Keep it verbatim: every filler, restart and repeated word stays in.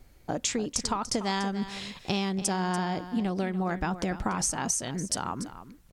a treat to talk to them and, uh, you know, learn more about their process and, um,